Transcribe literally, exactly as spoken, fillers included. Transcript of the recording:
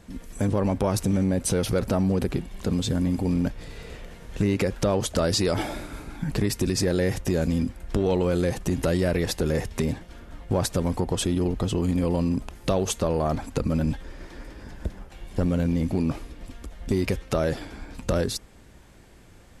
en varmaan pahasti mene metsä, jos vertaa muitakin tämmöisiä niin kuin liiketaustaisia kristillisiä lehtiä, niin puoluelehtiin tai järjestölehtiin vastaavan kokoisiin julkaisuihin, jolloin on taustallaan tämmöinen tämmöinen niin kuin liike tai, tai